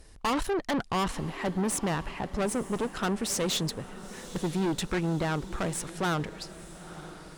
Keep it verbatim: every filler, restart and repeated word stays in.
Often and often had Miss Mapp had pleasant little conversations with him, with a view to bringing down the price of flounders.